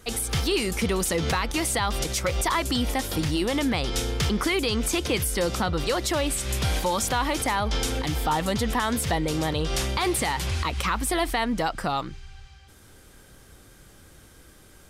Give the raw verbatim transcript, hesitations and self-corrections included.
You could also bag yourself a trip to Ibiza for you and a mate, including tickets to a club of your choice, four-star hotel, and five hundred pounds spending money. Enter at capital f m dot com.